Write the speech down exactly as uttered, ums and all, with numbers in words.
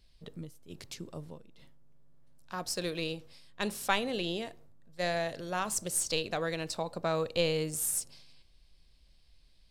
mistake to avoid. Absolutely. And finally, the last mistake that we're going to talk about is